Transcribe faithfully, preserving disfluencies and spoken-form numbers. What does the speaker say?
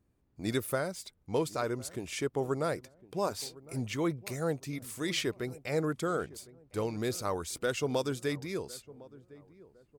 Need it fast? Most items can ship overnight. Plus, enjoy guaranteed free shipping and returns. Don't miss our special Mother's Day deals.